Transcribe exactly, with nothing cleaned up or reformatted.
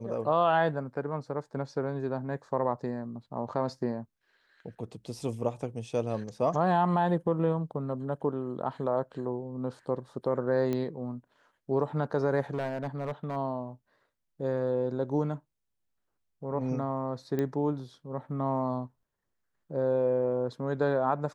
جامد أوي. اه عادي، انا تقريبا صرفت نفس الرينج ده هناك في اربع ايام مثلا او خمس ايام. وكنت بتصرف براحتك، مش شايل هم، صح؟ اه يا عم عادي، كل يوم كنا بناكل احلى اكل ونفطر فطار رايق ون... ورحنا كذا رحلة، يعني احنا رحنا آه لاجونا، امم. ورحنا ثري بولز، ورحنا آه اسمه ايه ده، قعدنا